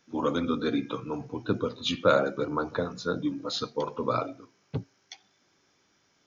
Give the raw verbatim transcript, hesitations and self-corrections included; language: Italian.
Pur avendo aderito, non poté partecipare per mancanza di un passaporto valido.